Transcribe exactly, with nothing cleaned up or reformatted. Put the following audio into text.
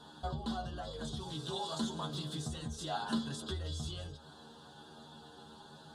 Aroma de la creación y toda su magnificencia. Respira y siente.